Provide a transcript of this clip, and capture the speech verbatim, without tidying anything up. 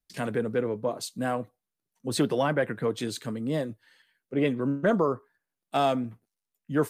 it's kind of been a bit of a bust. Now, we'll see what the linebacker coach is coming in. But again, remember, um, your